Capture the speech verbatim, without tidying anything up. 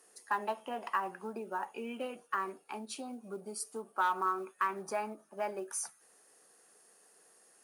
conducted at Gudiva yielded an ancient Buddhist stupa, mount, and Jain relics.